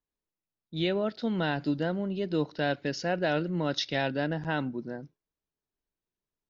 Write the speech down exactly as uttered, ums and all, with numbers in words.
یه بار تو محدودمون یه دختر پسر در حال ماچ کردن هم بودن